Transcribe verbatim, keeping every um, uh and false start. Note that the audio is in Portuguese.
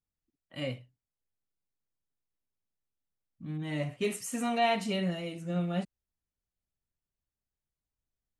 É. Hum, É, porque eles precisam ganhar dinheiro, né? Eles ganham mais.